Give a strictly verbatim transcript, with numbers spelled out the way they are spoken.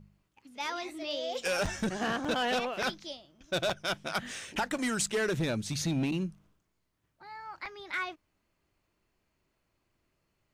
That was me. How come you were scared of him? Does he seem mean? Well, I mean, I've